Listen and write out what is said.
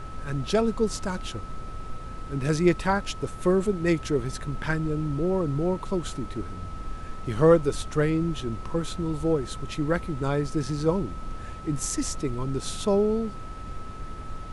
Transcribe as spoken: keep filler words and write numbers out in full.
angelical stature, and as he attached the fervent nature of his companion more and more closely to him, he heard the strange impersonal voice which he recognized as his own, insisting on the sole